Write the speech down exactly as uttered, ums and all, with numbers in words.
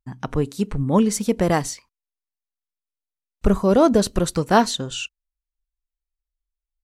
από εκεί που μόλις είχε περάσει. Προχωρώντας προς το δάσος,